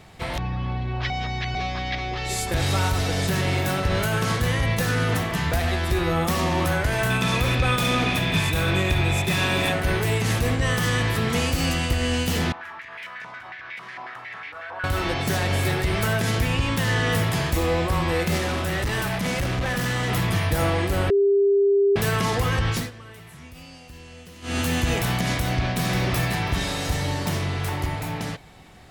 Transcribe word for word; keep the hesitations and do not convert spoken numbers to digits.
Step out the train, alone and down, back into the home where I was born. Sun in the sky never reached the night to me. On the tracks and they must be mine. Pull on the hill and I feel fine. Don't look, know what you might see.